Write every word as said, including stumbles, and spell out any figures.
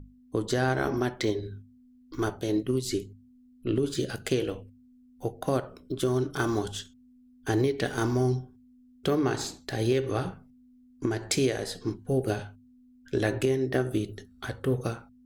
Ojara Martin Mapinduzi, Lucy Akelo, Okot John Amos, Anita Among, Thomas Tayeba, Matthias Mpuga, Lagen David Atuka,